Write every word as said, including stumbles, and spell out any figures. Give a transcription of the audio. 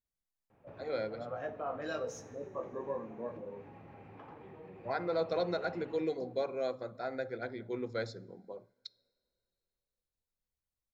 ايوه يا انا باشا. بحب اعملها بس بقيت بطلبها من بره. وعندنا لو طلبنا الاكل كله من بره، فانت عندك الاكل كله فاسد من بره.